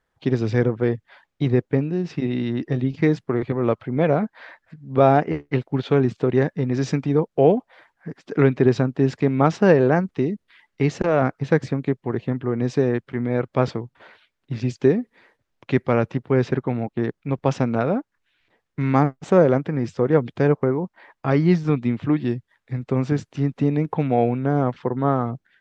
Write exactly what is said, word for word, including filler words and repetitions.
quieres hacer B. Y depende si eliges, por ejemplo, la primera, va e- el curso de la historia en ese sentido, o este, lo interesante es que más adelante, esa, esa acción que, por ejemplo, en ese primer paso hiciste, que para ti puede ser como que no pasa nada, más adelante en la historia, a mitad del juego, ahí es donde influye. Entonces tien- tienen como una forma